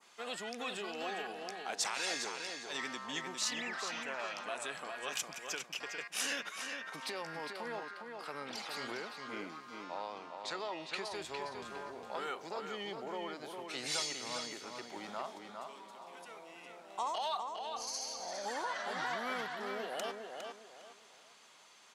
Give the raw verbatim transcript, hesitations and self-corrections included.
이거 좋은 거죠. 아, 잘해야죠. 아니, 근데 미국 시민권자. 맞아요. 맞아요. 저렇게. 국제 업무 통역하는 친구예요? 음. 아, 제가 오케스트라에 좋아하는 거고. 아니, 구단주님이 뭐라고 그래도 저렇게 인상이 변하는 게 저렇게 보이나? 보이나? 어? 어? 어? 어? 뭐예요, 또? 어?